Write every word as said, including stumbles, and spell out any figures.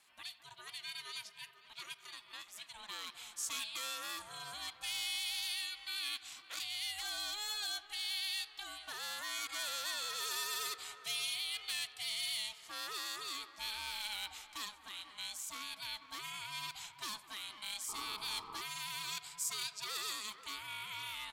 बड़े कुर्बानी देने वाले मेरा हाथ नाम जिक्र हो रहा है सलाहुद्दीन अय्यूबी तुम्हारा दीन के खातिर कफन सर पर कफन सर पर सजा कर